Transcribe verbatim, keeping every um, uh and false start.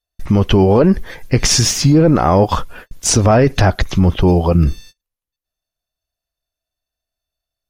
Neben Motoren existieren auch Zweitaktmotoren.